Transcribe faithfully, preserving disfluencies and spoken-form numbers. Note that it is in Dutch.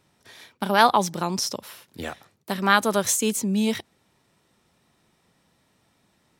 maar wel als brandstof. Ja. Naarmate er steeds meer